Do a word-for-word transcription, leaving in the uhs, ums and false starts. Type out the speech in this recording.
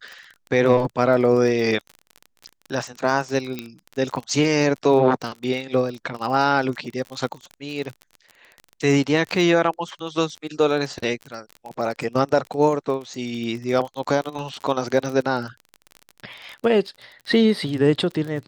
Pero para lo de las entradas del, del concierto, también lo del carnaval, lo que iríamos a consumir, te diría que lleváramos unos dos mil dólares extra, como para que no andar cortos y, digamos, no quedarnos con las ganas de nada. Pues sí, sí, de hecho tiene